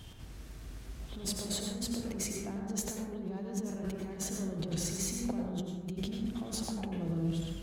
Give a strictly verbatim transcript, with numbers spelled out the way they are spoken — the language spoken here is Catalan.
Les persones participants estan obligades a retirar-se de l'exercici quan els ho indiquin els controladors.